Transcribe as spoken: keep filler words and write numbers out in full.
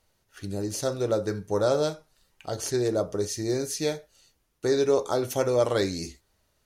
Finalizando la temporada, accede a la presidencia Pedro Alfaro Arregui.